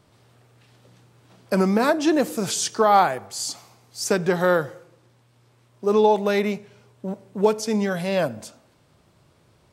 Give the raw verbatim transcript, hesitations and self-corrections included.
And imagine if the scribes said to her, little old lady, what's in your hand?